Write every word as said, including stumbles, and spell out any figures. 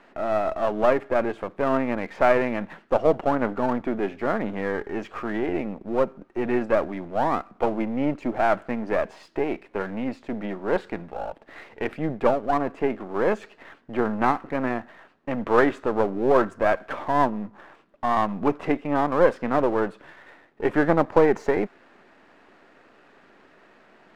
uh, a life that is fulfilling and exciting. And the whole point of going through this journey here is creating what it is that we want. But we need to have things at stake. There needs to be risk involved. If you don't want to take risk, you're not going to embrace the rewards that come um, with taking on risk. In other words, if you're going to play it safe,